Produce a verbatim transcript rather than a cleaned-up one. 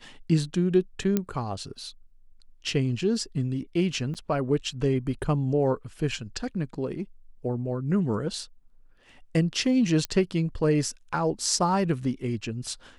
is due to two causes: changes in the agents by which they become more efficient technically, or more numerous, and changes taking place outside of the agents